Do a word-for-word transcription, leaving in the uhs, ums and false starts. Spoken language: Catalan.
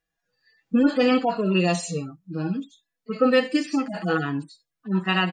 No tenen cap obligació, doncs, de convertir-se en catalans, amb caràcter